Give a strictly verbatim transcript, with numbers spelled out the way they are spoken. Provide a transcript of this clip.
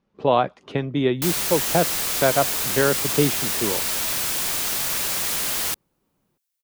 Plot can be a useful test setup verification tool.